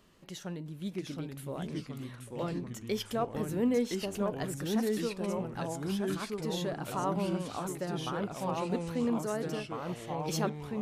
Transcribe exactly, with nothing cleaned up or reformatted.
schon in die Wiege gelegt worden. Und ich glaube persönlich, dass man als Geschäftsführer auch praktische Erfahrungen aus der Bahnbranche mitbringen sollte. Ich habe